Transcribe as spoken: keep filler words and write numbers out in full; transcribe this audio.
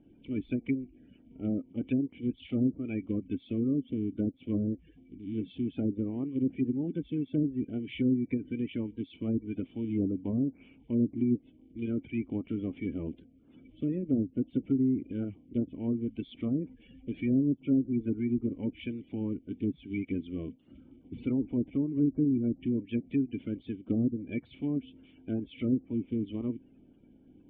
my second uh, attempt with strike when I got the solo, so that's why the suicides are on. But if you remove the suicides, I'm sure you can finish off this fight with a full yellow bar, or at least, you know, three quarters of your health. So yeah guys, that's a pretty, uh, that's all with the Strife. If you have a Strife, it's a really good option for this week as well. So for Thronebreaker, you had two objectives, Defensive Guard and X-Force, and Strife fulfills one of